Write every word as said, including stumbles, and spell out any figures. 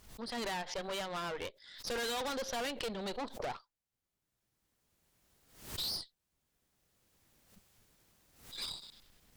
Muchas gracias, muy amable. Sobre todo cuando saben que no me gusta.